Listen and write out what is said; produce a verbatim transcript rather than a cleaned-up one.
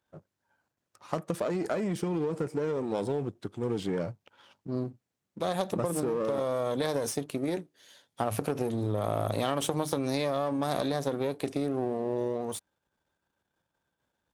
حتى في اي اي شغل دلوقتي هتلاقي معظمه بالتكنولوجيا يعني. مم. ده حتى بس برضه انت آه، ليها تأثير كبير على فكرة ال يعني انا اشوف مثلا ان هي اه ما- ليها سلبيات كتير و